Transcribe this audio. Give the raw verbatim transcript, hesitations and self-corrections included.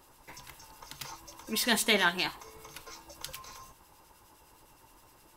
I'm just gonna stay down here.